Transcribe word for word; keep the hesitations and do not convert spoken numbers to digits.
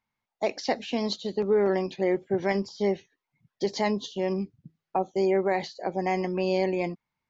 Exceptions to the rule include preventive detention or the arrest of an enemy alien.